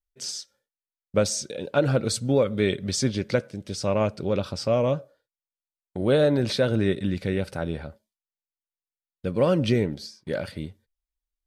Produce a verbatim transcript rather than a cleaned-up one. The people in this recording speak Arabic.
بس انهى الاسبوع بسجل ثلاث انتصارات ولا خساره. وين الشغله اللي كيفت عليها؟ ليبرون جيمس يا اخي